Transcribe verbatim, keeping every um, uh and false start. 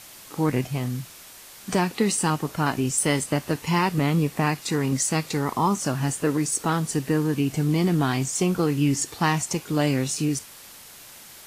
ported him. Doctor Salpapati says that the pad manufacturing sector also has the responsibility to minimize single-use plastic layers used